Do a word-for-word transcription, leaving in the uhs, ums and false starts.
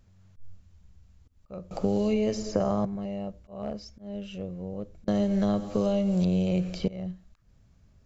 какое самое опасное животное на планете